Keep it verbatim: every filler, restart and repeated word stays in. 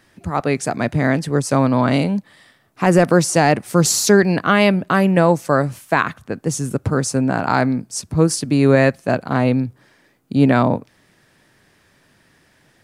probably except my parents who are so annoying, has ever said for certain, I am, I know for a fact that this is the person that I'm supposed to be with, that I'm, you know,